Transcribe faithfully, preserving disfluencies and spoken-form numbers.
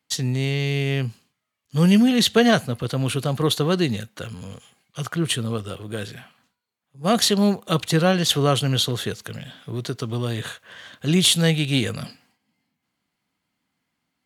Не... Ну, не мылись, понятно, потому что там просто воды нет, там отключена вода в газе. Максимум обтирались влажными салфетками. Вот это была их личная гигиена.